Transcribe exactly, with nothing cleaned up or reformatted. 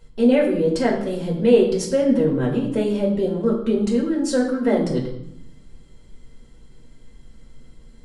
In every attempt they had made to spend their money, they had been looked into and circumvented.